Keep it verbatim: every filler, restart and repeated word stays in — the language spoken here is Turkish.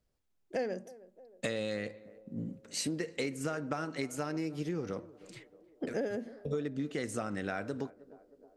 Evet. Ee, Şimdi ecza ben eczaneye giriyorum. Evet. Böyle büyük eczanelerde bu